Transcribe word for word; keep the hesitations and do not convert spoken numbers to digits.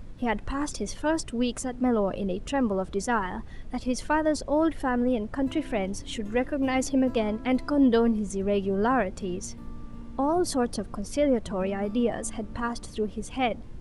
He had passed his first weeks at Mellor in a tremble of desire that his father's old family and country friends should recognize him again and condone his irregularities. All sorts of conciliatory ideas had passed through his head,